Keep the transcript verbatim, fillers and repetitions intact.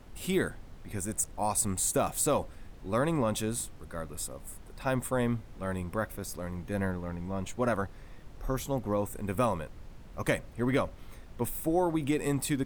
here because it's awesome stuff. So learning lunches, regardless of the time frame, learning breakfast, learning dinner, learning lunch, whatever, personal growth and development. Okay, here we go. Before we get into the